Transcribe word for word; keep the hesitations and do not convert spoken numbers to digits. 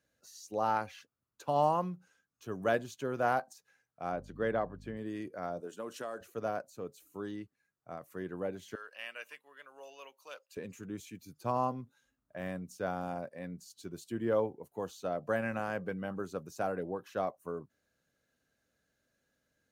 slash Tom to register that. Uh, it's a great opportunity. Uh, there's no charge for that, so it's free uh, for you to register. And I think we're going to roll a little clip to introduce you to Tom and uh, and to the studio. Of course, uh, Brandon and I have been members of the Saturday Workshop for